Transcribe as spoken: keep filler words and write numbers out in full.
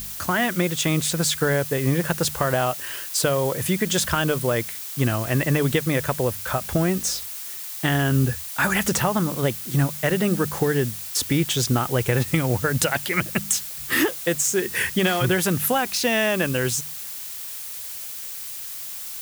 client made a change to the script. They need to cut this part out. So if you could just kind of like, you know, and, and they would give me a couple of cut points. And I would have to tell them, like, you know, editing recorded speech is not like editing a Word document. It's, you know, there's inflection and there's